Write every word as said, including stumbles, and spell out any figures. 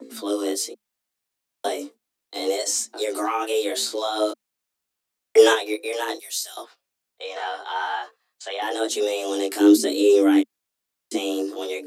fluids, like, and it's, you're groggy, you're slow, you're not, you're, you're not yourself, you know, uh, so yeah, I know what you mean when it comes to eating right, when you're